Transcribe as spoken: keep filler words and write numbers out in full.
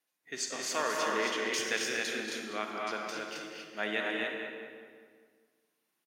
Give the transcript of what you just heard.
His authority later extended into Loire Atlantique, Mayenne,